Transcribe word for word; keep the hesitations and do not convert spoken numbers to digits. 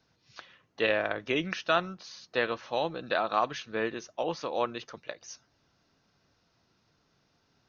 Der Gegenstand der Reform in der arabischen Welt ist außerordentlich komplex.